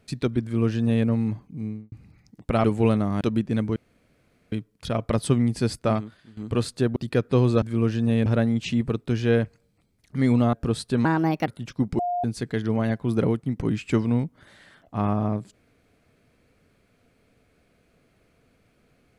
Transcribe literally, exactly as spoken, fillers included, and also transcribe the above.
Musí to být vyloženě jenom právě dovolená, to být i nebo třeba pracovní cesta, mm-hmm. prostě bude týkat toho za vyloženě jen hraničí, protože my u nás prostě máme kartičku pojištěnce, každou má nějakou zdravotní pojišťovnu a